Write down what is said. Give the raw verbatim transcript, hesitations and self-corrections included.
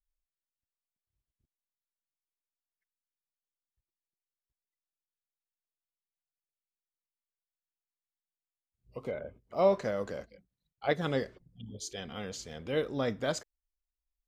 Okay. Okay, okay, okay. I kind of understand. I understand. They're like that's